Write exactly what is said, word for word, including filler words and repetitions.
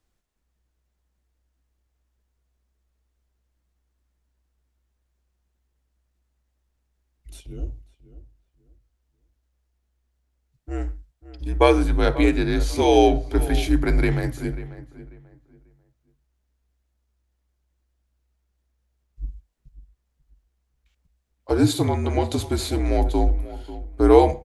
Sì. Mm. Di base si vai a piedi adesso o preferisci prendere i mezzi? Adesso non molto spesso in moto, però